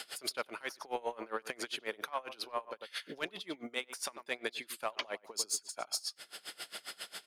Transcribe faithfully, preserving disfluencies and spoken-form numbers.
some stuff in high school, and there were things that you made in college as well. But when did you make something that you felt like was a success?